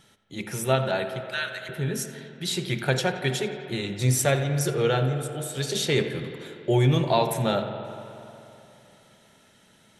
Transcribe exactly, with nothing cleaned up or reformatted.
e, kızlar da erkekler de hepimiz bir şekilde kaçak göçek e, cinselliğimizi öğrendiğimiz o süreçte şey yapıyorduk. Oyunun altına